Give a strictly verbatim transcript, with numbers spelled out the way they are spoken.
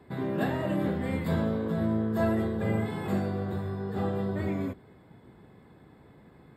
Let it be, let it be, let it be.